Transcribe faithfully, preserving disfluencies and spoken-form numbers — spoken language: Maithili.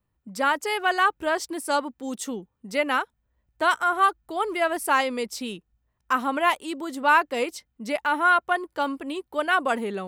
जाँचयवला प्रश्नसब पूछू जेना, 'तँ अहाँ कोन व्यवसायमे छी आ हमरा ई बुझबाक अछि जे अहाँ अपन कम्पनी कोना बढ़ेलहुँ?